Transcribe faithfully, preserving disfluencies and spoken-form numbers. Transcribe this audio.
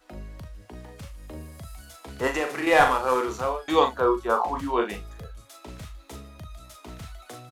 Я тебе прямо говорю, Соловьёнка у тебя хуёвенькая.